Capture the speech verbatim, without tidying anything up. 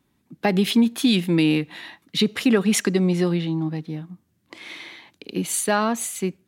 pas définitive, mais j'ai pris le risque de mes origines, on va dire. Et ça, c'est